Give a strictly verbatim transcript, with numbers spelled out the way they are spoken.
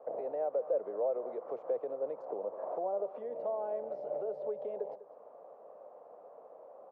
Here now, but that'll be right. It'll get pushed back into the next corner. For one of the few times this weekend.